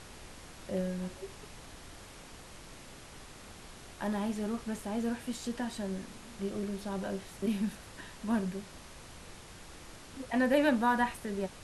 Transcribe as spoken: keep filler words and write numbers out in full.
آه، انا عايزه اروح، بس عايزه اروح في الشتاء عشان بيقولوا صعب قوي في الصيف برضو. انا دايما بقعد احسب يعني